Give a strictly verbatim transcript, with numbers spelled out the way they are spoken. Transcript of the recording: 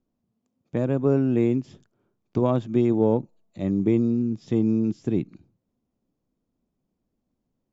Pebble Lanes Tuas Bay Walk and Ban San Street